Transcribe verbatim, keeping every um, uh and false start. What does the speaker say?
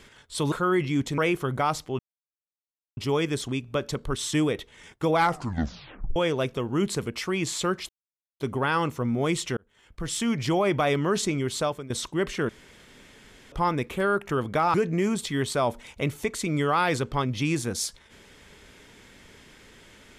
So I encourage you to pray for gospel joy this week, but to pursue it. Go after the joy like the roots of a tree. Search the ground for moisture. Pursue joy by immersing yourself in the scripture, upon the character of God, good news to yourself, and fixing your eyes upon Jesus.